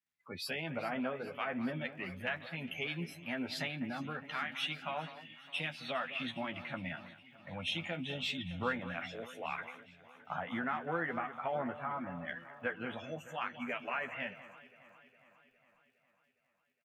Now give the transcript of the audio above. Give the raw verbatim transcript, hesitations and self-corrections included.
saying, but I know that if I mimic the exact same cadence and the same number of times she calls, chances are she's going to come in. And when she comes in, she's bringing that whole flock. Uh, you're not worried about calling a tom in there. there. There's a whole flock. You got live hens.